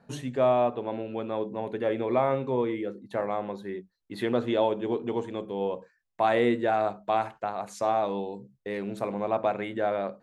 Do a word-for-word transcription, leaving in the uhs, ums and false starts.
música, tomamos un buena, una botella de vino blanco y, y charlamos. Y, y siempre así, oh, yo, yo cocino todo. Paella, pasta, asado, eh, un salmón a la parrilla.